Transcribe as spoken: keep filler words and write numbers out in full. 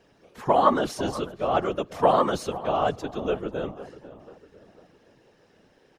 promises of God or the promise of God to deliver them.